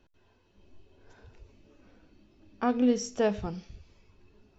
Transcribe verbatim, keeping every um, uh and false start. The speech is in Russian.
ugly стефан